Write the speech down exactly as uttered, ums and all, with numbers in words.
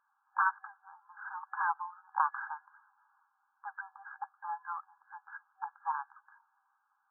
After the initial cavalry action, the British Imperial Infantry advanced.